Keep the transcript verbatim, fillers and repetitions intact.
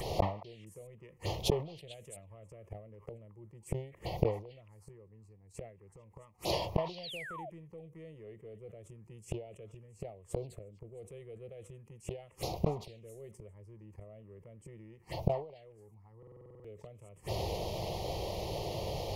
啊更移动一点。所以目前来讲的话，在台湾的东南部地区，呃，仍然还是有明显的下雨的状况。那另外在菲律宾东边有一个热带性低气压，在今天下午生成，不过这个热带性低气压目前的位置还是离台湾有一段距离。那未来我们还会观察。